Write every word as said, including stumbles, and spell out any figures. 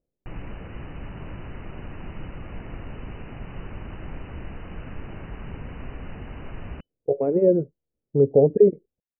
Pô, maneiro. Me conta aí.